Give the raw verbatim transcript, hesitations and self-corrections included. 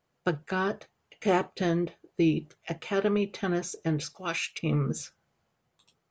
Bagot captained the academy tennis and squash teams.